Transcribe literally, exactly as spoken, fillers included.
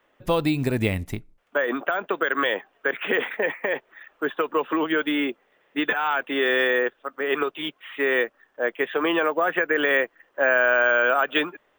Un po' di ingredienti. Beh, intanto per me, perché questo profluvio di, di dati e, e notizie eh, che somigliano quasi a delle eh, agen-